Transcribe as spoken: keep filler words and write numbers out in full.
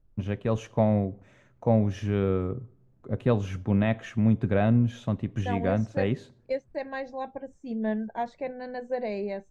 Aqueles com, com os, eh, aqueles bonecos muito grandes, são tipo Não, gigantes, esse é é, isso? esse é mais lá para cima. Acho que é na Nazaré esse.